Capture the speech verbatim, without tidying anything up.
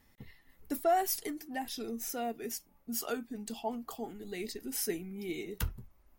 The first international service was opened to Hong Kong later the same year.